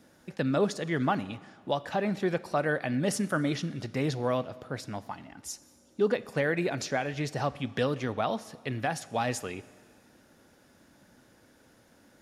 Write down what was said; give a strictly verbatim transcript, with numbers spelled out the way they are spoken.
Make the most of your money while cutting through the clutter and misinformation in today's world of personal finance. You'll get clarity on strategies to help you build your wealth, invest wisely,